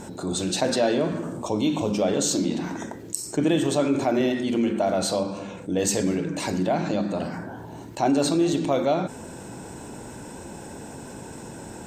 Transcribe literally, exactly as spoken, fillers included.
그것을 차지하여 거기 거주하였습니다. 그들의 조상 단의 이름을 따라서 레셈을 단이라 하였더라. 단 자손의 지파가